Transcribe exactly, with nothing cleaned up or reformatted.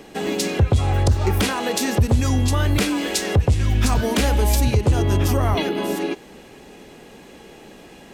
If knowledge is the new money, I won't ever see another drought.